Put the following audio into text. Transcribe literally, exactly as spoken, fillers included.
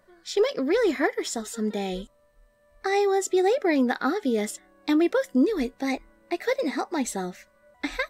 She might really hurt herself someday. I was belaboring the obvious, and we both knew it, but I couldn't help myself. I had